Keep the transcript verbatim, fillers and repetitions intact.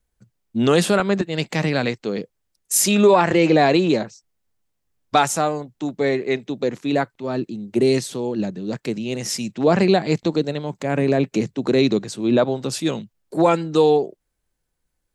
No es solamente tienes que arreglar esto, es si lo arreglarías basado en tu, per, en tu perfil actual, ingreso, las deudas que tienes. Si tú arreglas esto que tenemos que arreglar, que es tu crédito, que es subir la puntuación, cuando